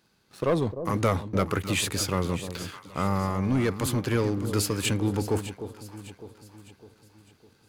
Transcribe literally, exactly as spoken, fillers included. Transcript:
Сразу? А, да, да, практически сразу. А, ну, я посмотрел достаточно глубоко в